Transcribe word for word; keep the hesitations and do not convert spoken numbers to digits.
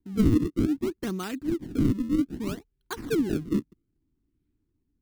टमाटर